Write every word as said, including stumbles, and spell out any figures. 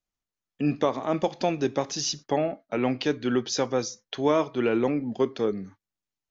Une part importante des participants à l'enquête de l'Observatoire de la langue bretonne.